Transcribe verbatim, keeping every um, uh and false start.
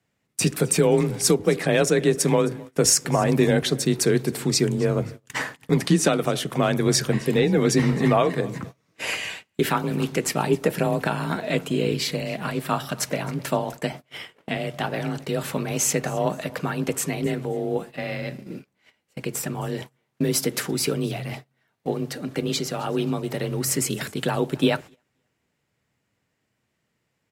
die Situation so prekär, sage ich jetzt einmal, dass Gemeinden in nächster Zeit sollten fusionieren. Und gibt es allenfalls schon Gemeinden, die sich benennen können, die sie im, im Auge haben? Ich fange mit der zweiten Frage an. Die ist äh, einfacher zu beantworten. Äh, da wäre natürlich vermessen, da eine Gemeinde zu nennen, die, äh, sage jetzt einmal, müsste fusionieren. Und, und dann ist es ja auch immer wieder eine Aussensicht. Ich glaube, die